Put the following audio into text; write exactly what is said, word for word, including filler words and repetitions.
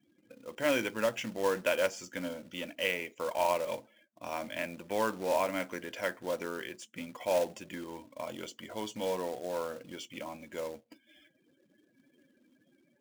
apparently the production board, that S is going to be an A for auto, um, and the board will automatically detect whether it's being called to do uh, U S B host mode or, or U S B on the go.